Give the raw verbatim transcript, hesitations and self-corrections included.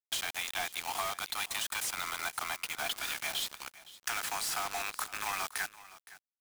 Rádió hallgatóit, és köszönöm önnek a meghívást, hogy a telefonszámunk nulla kettő